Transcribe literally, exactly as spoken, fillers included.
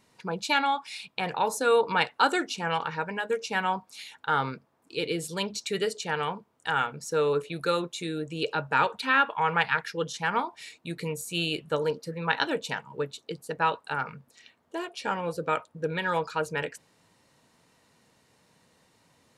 to my channel, and also my other channel. I have another channel. Um, it is linked to this channel. Um, so if you go to the About tab on my actual channel, you can see the link to the, my other channel, which it's about, um, that channel is about the mineral cosmetics.